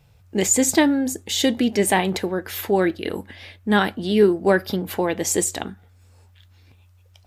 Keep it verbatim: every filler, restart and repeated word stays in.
The systems should be designed to work for you, not you working for the system.